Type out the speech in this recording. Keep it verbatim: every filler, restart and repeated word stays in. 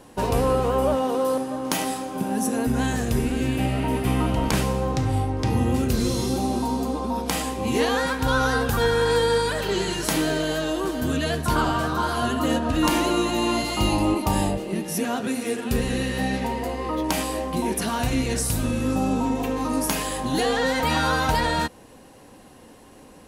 Jesus, let